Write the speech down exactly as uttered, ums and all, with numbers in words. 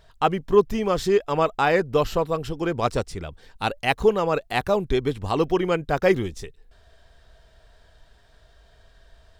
আমি প্রতি মাসে আমার আয়ের দশ শতাংশ করে বাঁচাচ্ছিলাম, আর এখন আমার অ্যাকাউন্টে বেশ ভালো পরিমাণ টাকাই রয়েছে।